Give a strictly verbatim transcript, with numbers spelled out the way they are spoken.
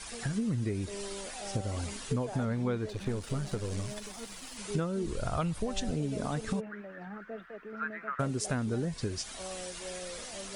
"Have you indeed?" said I, not knowing whether to feel flattered or not. "No, unfortunately I can't understand the letters."